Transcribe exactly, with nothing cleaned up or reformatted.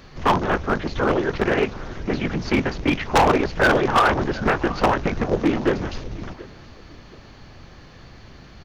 I'll definitely still here today. As you can see, the speech quality is fairly high with this method, so I think it will be in business.